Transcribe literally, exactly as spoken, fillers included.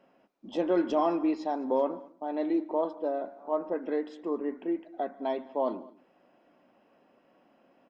General John B. Sanborn finally caused the Confederates to retreat at nightfall.